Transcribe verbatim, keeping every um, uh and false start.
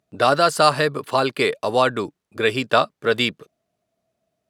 Dadasaheb Phalke award గ్రహీత ప్రదీప్.